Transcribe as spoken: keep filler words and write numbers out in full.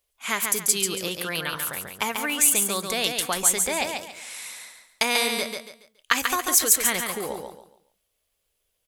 have to do a grain offering every single day, twice a day. And I thought this was kind of cool.